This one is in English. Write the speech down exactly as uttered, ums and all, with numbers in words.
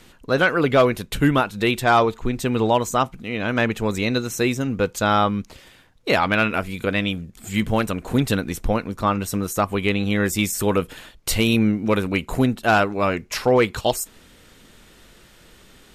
They don't really go into too much detail with Quinton with a lot of stuff, but, you know, maybe towards the end of the season. But, um, yeah, I mean, I don't know if you've got any viewpoints on Quinton at this point with kind of some of the stuff we're getting here as his sort of team, what is it, we, Quint, uh, well, Troy Cost.